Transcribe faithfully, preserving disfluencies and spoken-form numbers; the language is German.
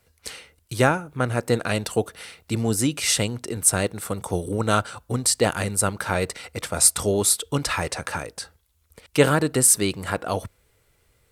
Ja, man hat den Eindruck, die Musik schenkt in Zeiten von Corona und der Einsamkeit etwas Trost und Heiterkeit. Gerade deswegen hat auch